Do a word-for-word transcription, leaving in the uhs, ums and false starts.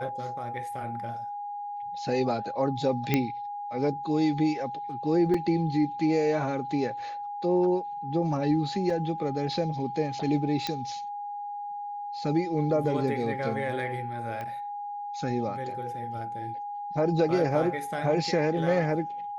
था पाकिस्तान का। सही बात है। और जब भी अगर कोई भी अप, कोई भी टीम जीतती है या हारती है, तो जो मायूसी या जो प्रदर्शन होते हैं, सेलिब्रेशंस, सभी उम्दा वो दर्जे के देखने होते का भी हैं। अलग ही मजा है। सही बात है। बिल्कुल सही बात है। हर और जगह, हर पाकिस्तान हर के शहर में, खिलाफ। हर